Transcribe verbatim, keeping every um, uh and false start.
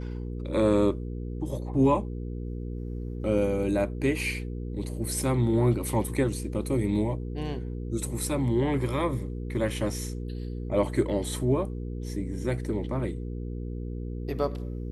Euh, Pourquoi euh, la pêche, on trouve ça moins grave, enfin en tout cas je sais pas toi mais moi, Hmm. je trouve ça moins grave que la chasse. Alors que en soi, c'est exactement pareil. Et bah,